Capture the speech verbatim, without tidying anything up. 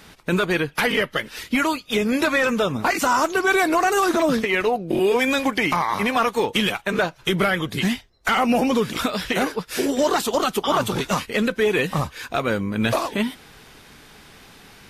എന്താ പേര്? അയ്യപ്പൻ. എടോ എന്റെ പേരെന്താന്ന്? സാറിന്റെ പേര് എന്നോടാണ് ചോദിക്കണത്. എടോ ഗോവിന്ദൻകുട്ടി. ഇനി മറക്കോ? ഇല്ല. എന്താ? ഇബ്രാഹിം കുട്ടി. മുഹമ്മദ് കുട്ടി. എന്റെ പേര് പിന്നെ